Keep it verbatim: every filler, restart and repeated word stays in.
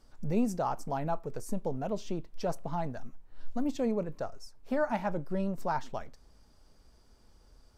These dots line up with a simple metal sheet just behind them. Let me show you what it does. Here I have a green flashlight.